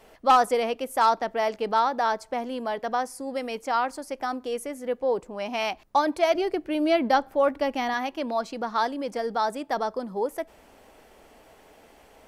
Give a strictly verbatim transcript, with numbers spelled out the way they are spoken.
वाज़ेह रहे कि सात अप्रैल के बाद आज पहली मर्तबा सूबे में चार सौ से कम केसेस रिपोर्ट हुए हैं। ओंटारियो के प्रीमियर डग फोर्ड का कहना है कि मौशी बहाली में जल्दबाजी तबाहकुन हो सकती